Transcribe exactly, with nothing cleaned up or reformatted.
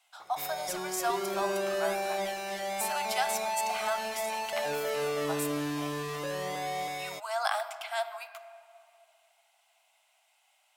often as a result of older programming, so adjustments to how you think and feel must be made. You will and can reproduce